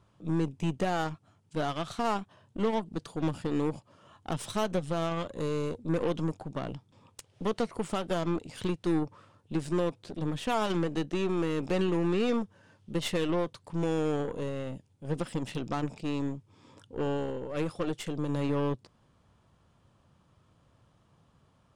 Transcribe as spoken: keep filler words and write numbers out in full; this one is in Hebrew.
מדידה והערכה, לא רק בתחום החינוך, הפכה דבר אה, מאוד מקובל. באותה תקופה גם החליטו לבנות, למשל, מדדים אה, בינלאומיים בשאלות כמו אה, רווחים של בנקים, או היכולת של מניות.